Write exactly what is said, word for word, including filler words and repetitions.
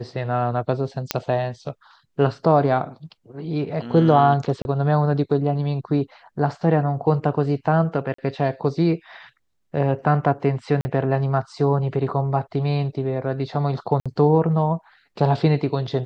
sì, una, una cosa senza senso. La storia i- è quello Mm, anche, secondo me, è uno di quegli anime in cui la storia non conta così tanto perché c'è così eh, tanta attenzione per le animazioni, per i combattimenti, per diciamo il contorno, che alla fine ti concentri